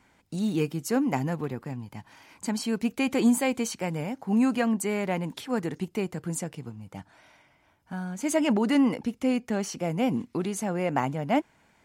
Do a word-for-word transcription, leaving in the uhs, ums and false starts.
이 얘기 좀 나눠보려고 합니다. 잠시 후 빅데이터 인사이트 시간에 공유경제라는 키워드로 빅데이터 분석해봅니다. 어, 세상의 모든 빅데이터 시간엔 우리 사회에 만연한